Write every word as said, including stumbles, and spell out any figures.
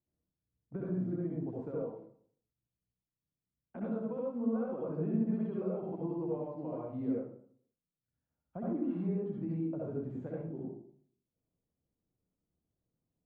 that is living for self. And at a personal level, at an individual level, for those of us who are here, are you here today as a disciple?